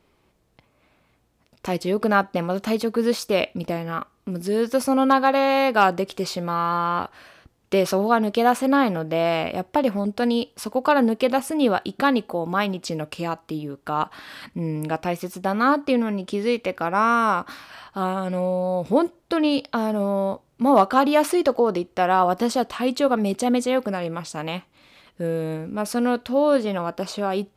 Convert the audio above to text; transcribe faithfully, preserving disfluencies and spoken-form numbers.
体調良くなってまた体調崩してみたいな、もうずっとその流れができてしまってそこが抜け出せないので、やっぱり本当にそこから抜け出すにはいかにこう毎日のケアっていうか、うん、が大切だなっていうのに気づいてから、あの本当にあのまあ分かりやすいところで言ったら、私は体調がめちゃめちゃ良くなりましたね。うんまあ、その当時の私はい